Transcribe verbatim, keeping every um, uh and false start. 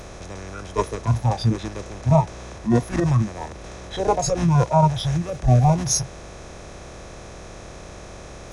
esdeveniments destacats de la seva agenda cultural. La Fira Medieval. Això repassarem ara de seguida programes